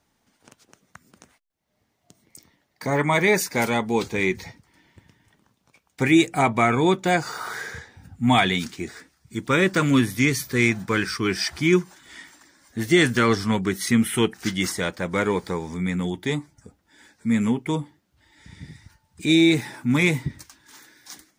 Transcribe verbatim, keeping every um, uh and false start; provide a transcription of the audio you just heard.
Корморезка работает при оборотах маленьких. И поэтому здесь стоит большой шкив. Здесь должно быть семьсот пятьдесят оборотов в минуты, в минуту. И мы